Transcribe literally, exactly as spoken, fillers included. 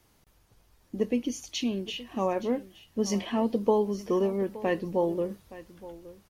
The biggest change, however, was in how the ball was delivered by the bowler.